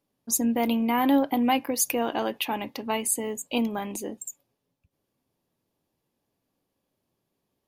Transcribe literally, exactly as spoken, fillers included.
embedding nano and microscale electronic devices in lenses.